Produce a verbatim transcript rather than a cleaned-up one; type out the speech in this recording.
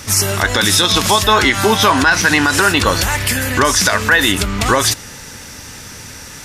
Actualizó su foto y puso más animatrónicos. Rockstar Freddy, Rockstar